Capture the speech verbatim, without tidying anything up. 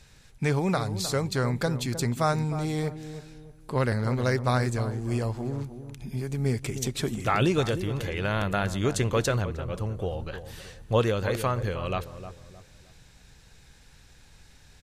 你好難想象跟住剩翻呢個零兩個禮拜就會有好有啲咩奇蹟出現。但係呢個就短期啦。但係如果政改真係唔能夠通過嘅，我哋又睇翻譬如我啦。